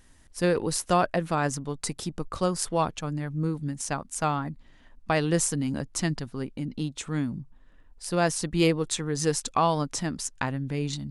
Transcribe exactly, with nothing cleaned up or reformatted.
so it was thought advisable to keep a close watch on their movements outside by listening attentively in each room, so as to be able to resist all attempts at invasion.